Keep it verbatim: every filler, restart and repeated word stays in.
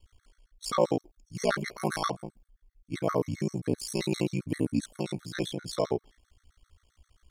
So you have your own album. You know, you've been singing, you've been in these playing positions. So